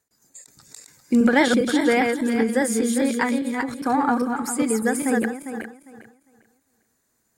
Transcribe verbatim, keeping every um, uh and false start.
Une brèche est ouverte, mais les assiégés arrivent pourtant à repousser les assaillants.